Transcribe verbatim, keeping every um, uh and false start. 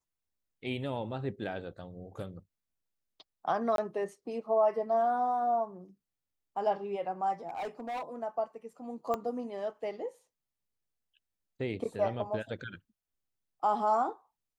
Y no, más de playa estamos buscando. Ah, no, entonces fijo, vayan a, a la Riviera Maya. Hay como una parte que es como un condominio de hoteles Sí, que se queda llama como... Playa Cara. Ajá.